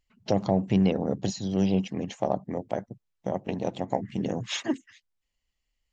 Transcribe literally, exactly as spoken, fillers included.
Trocar um pneu. Eu preciso urgentemente falar com meu pai para eu aprender a trocar um pneu.